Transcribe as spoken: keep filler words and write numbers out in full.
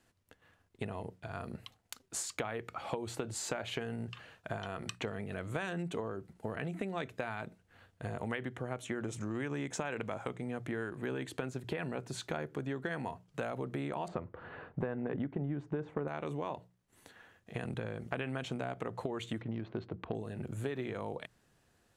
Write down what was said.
you know, um, Skype hosted session um, during an event or, or anything like that. Uh, or maybe perhaps you're just really excited about hooking up your really expensive camera to Skype with your grandma. That would be awesome. Then uh, you can use this for that as well. And uh, I didn't mention that, but of course you can use this to pull in video.